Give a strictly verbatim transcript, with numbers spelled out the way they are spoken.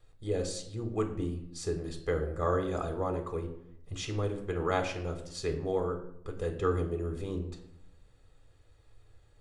Yes, you would be, said Miss Berengaria ironically, and she might have been rash enough to say more, but that Durham intervened.